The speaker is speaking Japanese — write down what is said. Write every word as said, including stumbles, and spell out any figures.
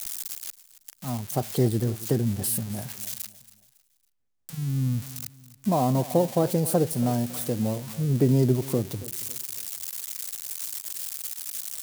あ、パッケージで売ってるんですよね。うん。まあ、あの、こ小分けにされてなくても、ビニール袋と